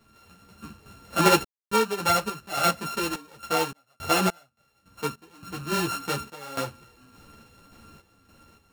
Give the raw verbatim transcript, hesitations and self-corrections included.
I mean, it's a little bit about this. I have to say that as far as Hana was introduced, that uh,